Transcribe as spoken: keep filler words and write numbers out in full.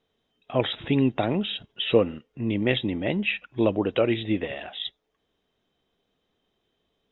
Els think tanks són, ni més ni menys, laboratoris d'idees.